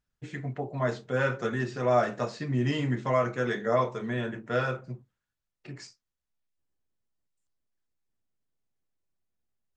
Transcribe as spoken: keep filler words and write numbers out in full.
fica um pouco mais perto ali, sei lá, Itacimirim, me falaram que é legal também ali perto. Que que...